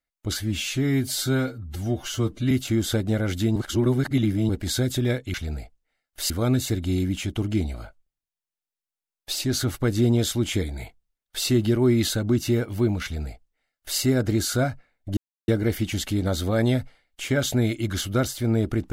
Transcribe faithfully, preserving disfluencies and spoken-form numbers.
посвящается двухсотлетию со дня рождения Суровых и Левинова писателя Ишлины, Ивана Сергеевича Тургенева. Все совпадения случайны, все герои и события вымышлены, все адреса, географические названия, частные и государственные предприятия